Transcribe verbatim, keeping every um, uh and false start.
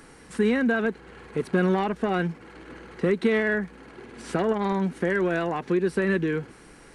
That's the end of it. It's been a lot of fun. Take care. So long. Farewell. Auf Wiedersehen. Adieu.